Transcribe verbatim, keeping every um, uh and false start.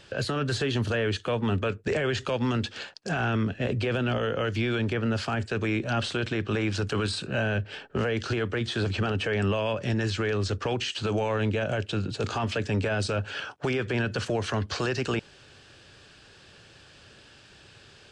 It's not a decision for the Irish government, but the Irish government, um, given our, our view and given the fact that we absolutely believe that there was uh, very clear breaches of humanitarian law in Israel's approach to the war in Ga- or to, the, to the conflict in Gaza, we have been at the forefront politically.